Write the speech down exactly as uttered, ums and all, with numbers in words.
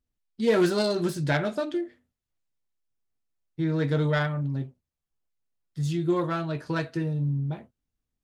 Yeah, was it was it Dino Thunder? You like go around like did you go around like collecting Mac